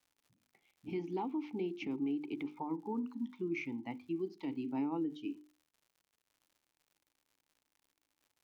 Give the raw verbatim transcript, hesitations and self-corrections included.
His love of nature made it a foregone conclusion that he would study biology.